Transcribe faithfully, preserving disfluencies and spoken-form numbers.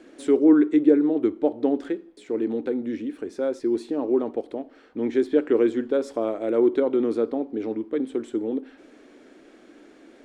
Ce rôle également de porte d'entrée sur les montagnes du Gifre, et ça, c'est aussi un rôle important. Donc j'espère que le résultat sera à la hauteur de nos attentes, mais j'en doute pas une seule seconde.